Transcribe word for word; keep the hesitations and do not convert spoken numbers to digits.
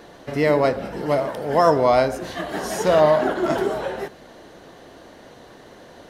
Idea what what ore was, so.